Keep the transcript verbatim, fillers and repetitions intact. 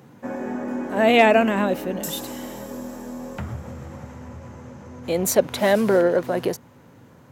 I, I don't know how I finished. In September of, I guess,